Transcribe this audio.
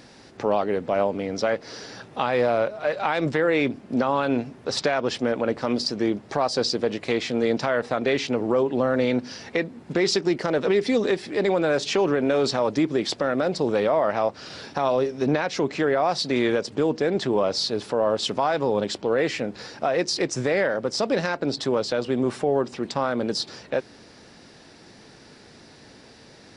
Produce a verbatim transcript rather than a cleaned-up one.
prerogative by all means. I, I, uh, I, I'm very non-establishment when it comes to the process of education, the entire foundation of rote learning. It basically kind of, I mean, if you, if anyone that has children knows how deeply experimental they are, how, how the natural curiosity that's built into us is for our survival and exploration, uh, it's, it's there, but something happens to us as we move forward through time, and it's,